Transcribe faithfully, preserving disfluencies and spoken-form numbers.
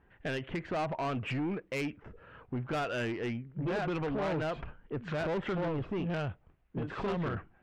and it kicks off on June eighth. We've got a, a little bit of a close. lineup. It's That's closer close. than you think. Yeah, it's, it's summer.